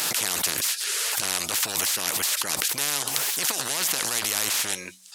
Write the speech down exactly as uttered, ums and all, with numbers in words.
accountants um, before the site was scrubbed. Now, if it was that radiation